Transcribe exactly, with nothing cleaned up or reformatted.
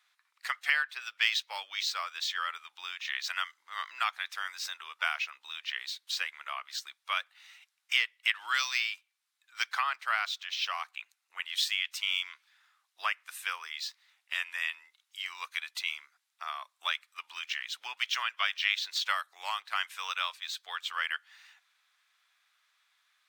compared to the baseball we saw this year out of the Blue Jays, and I'm, I'm not going to turn this into a bash on Blue Jays segment, obviously, but it it really, the contrast is shocking when you see a team like the Phillies and then you look at a team uh, like the Blue Jays. We'll be joined by Jayson Stark, longtime Philadelphia sports writer.